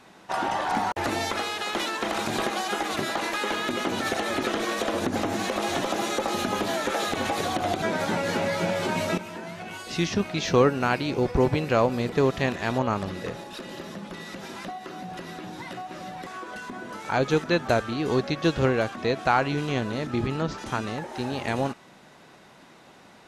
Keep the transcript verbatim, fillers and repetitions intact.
শিশু, কিশোর, নারী ও প্রবীণরাও মেতে ওঠেন এমন আনন্দে। আয়োজকদের দাবি, ঐতিহ্য ধরে রাখতে তার ইউনিয়নে বিভিন্ন স্থানে তিনি এমন